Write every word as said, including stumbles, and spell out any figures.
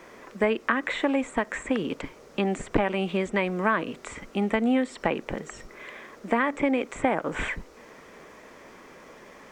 they actually succeed in spelling his name right in the newspapers. That in itself